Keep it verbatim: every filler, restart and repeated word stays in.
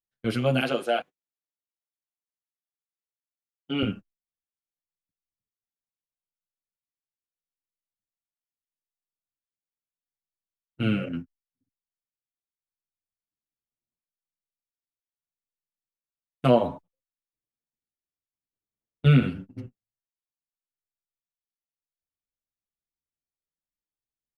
有什么拿手菜？嗯。嗯。哦。嗯。